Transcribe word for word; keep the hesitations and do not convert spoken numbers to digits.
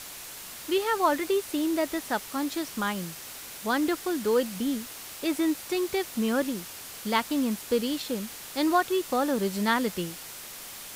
We have already seen that the subconscious mind, wonderful though it be, is instinctive merely, lacking inspiration in what we call originality.